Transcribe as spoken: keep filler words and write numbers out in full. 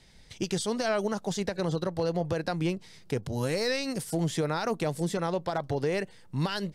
y que son de algunas cositas que nosotros podemos ver también que pueden funcionar o que han funcionado para poder mantener